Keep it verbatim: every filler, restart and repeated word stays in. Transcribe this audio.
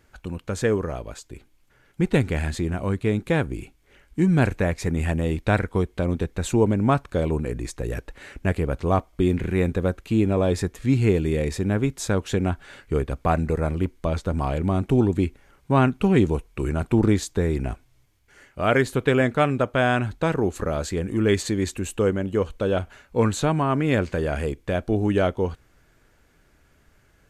tapahtunutta seuraavasti. Mitenkähän siinä oikein kävi? Ymmärtääkseni hän ei tarkoittanut, että Suomen matkailun edistäjät näkevät Lappiin rientävät kiinalaiset viheliäisenä vitsauksena, joita Pandoran lippaasta maailmaan tulvi, vaan toivottuina turisteina. Aristoteleen kantapään tarufraasien yleissivistystoimen johtaja on samaa mieltä ja heittää puhujaa kohtaan.